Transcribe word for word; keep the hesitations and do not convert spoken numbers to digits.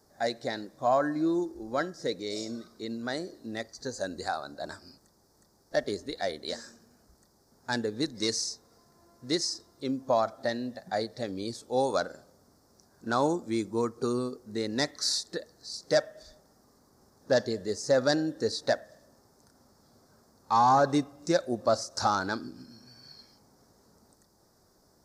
I can call you once again in my next Sandhya Vandanam. That is the idea. And with this, this important item is over. Now we go to the next step. That is the seventh step. Aditya Upasthanam.